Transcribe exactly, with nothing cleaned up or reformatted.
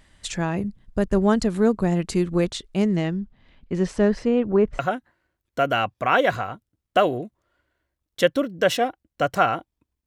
tried, but the want of real gratitude which, in them, is associated with तदा प्रायः तौ चतुर्दश तथा